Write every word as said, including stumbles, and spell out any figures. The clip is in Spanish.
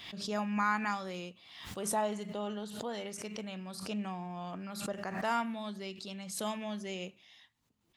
energía humana o de, pues sabes, de todos los poderes que tenemos que no nos percatamos, de quiénes somos, de